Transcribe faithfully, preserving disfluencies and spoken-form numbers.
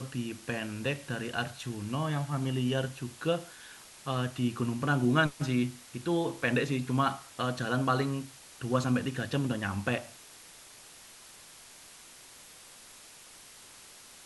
lebih pendek dari Arjuna yang familiar juga uh, di Gunung Penanggungan sih. Itu pendek sih, cuma uh, jalan paling dua sampai tiga jam udah nyampe.